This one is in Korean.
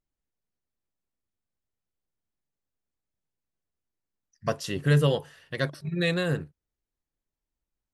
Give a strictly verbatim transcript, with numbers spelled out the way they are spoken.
맞지. 그래서 약간 국내는